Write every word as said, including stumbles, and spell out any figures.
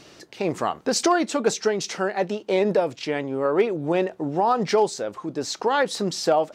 came from. The story took a strange turn at the end of January when Ron Joseph, who describes himself